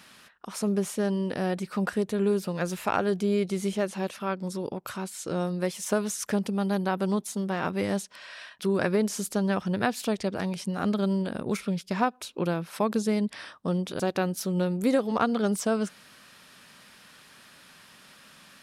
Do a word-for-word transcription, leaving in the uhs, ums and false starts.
auch so ein bisschen, äh, die konkrete Lösung. Also, für alle die, die sich jetzt halt fragen, so: „Oh krass, ähm, welche Services könnte man denn da benutzen bei A W S?“ Du erwähnst es dann ja auch in dem Abstract, ihr habt eigentlich einen anderen, äh, ursprünglich gehabt oder vorgesehen und seid dann zu einem wiederum anderen Service